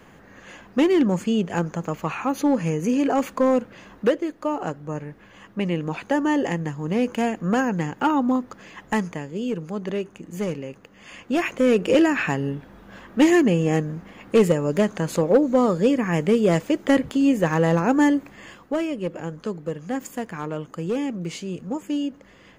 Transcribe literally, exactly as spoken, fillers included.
من المفيد أن تتفحصوا هذه الأفكار بدقة أكبر. من المحتمل أن هناك معنى أعمق أنت غير مدرك ذلك، يحتاج إلى حل. مهنيا، إذا وجدت صعوبة غير عادية في التركيز على العمل ويجب أن تجبر نفسك على القيام بشيء مفيد،